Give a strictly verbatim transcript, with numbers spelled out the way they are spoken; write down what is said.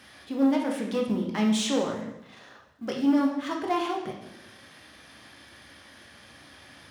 You will never forgive me, I'm sure. But you know, how could I help it?